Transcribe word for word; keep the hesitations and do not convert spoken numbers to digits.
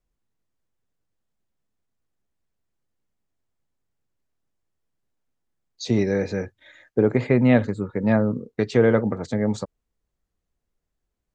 Sí, debe ser. Pero qué genial, Jesús, genial. Qué chévere la conversación que hemos